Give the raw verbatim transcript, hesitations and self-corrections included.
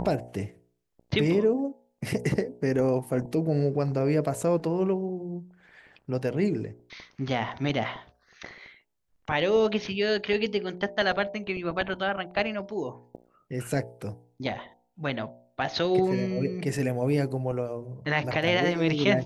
parte. Sí, Pero, pero faltó como cuando había pasado todo lo, lo terrible. ya, mira. Paró, qué sé yo, creo que te conté hasta la parte en que mi papá trató de arrancar y no pudo. Exacto. Ya, bueno, pasó Que se le movía, un... que se le movía como lo, La las escalera de paredes, la emergencia.